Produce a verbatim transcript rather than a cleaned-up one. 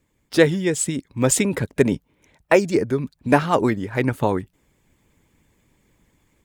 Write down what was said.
ꯆꯍꯤ ꯑꯁꯤ ꯃꯁꯤꯡ ꯈꯛꯇꯅꯤ꯫ ꯑꯩꯗꯤ ꯑꯗꯨꯝ ꯅꯍꯥ ꯑꯣꯏꯔꯤ ꯍꯥꯏꯅ ꯐꯥꯎꯏ꯫